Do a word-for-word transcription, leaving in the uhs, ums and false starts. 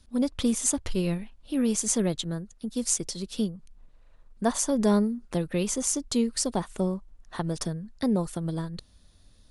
When it pleases a peer, he raises a regiment and gives it to the king. Thus have done their graces the Dukes of Athol, Hamilton, and Northumberland.